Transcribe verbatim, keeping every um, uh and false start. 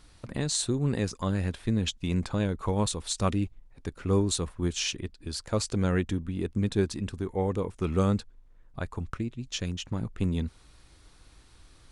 But as soon as I had finished the entire course of study, at the close of which it is customary to be admitted into the order of the learned, I completely changed my opinion.